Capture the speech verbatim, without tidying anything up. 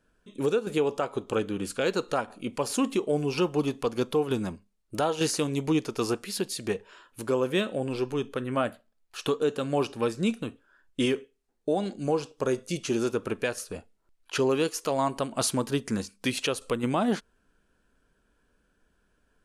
И вот этот я вот так вот пройду риск, а это так. И по сути он уже будет подготовленным. Даже если он не будет это записывать себе, в голове он уже будет понимать, что это может возникнуть, и он может пройти через это препятствие. Человек с талантом осмотрительность. Ты сейчас понимаешь,